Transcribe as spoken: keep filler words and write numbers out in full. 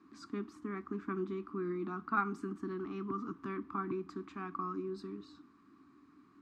scripts directly from jQuery dot com since it enables a third party to track all users.